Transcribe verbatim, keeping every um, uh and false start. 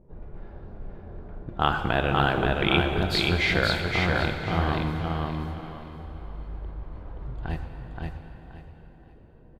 Ahmed and I will be, that's for sure. Alright, um... I...